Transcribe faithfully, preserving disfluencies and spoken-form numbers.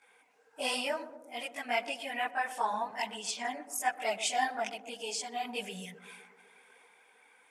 A U, arithmetic unit perform addition, subtraction, multiplication and division.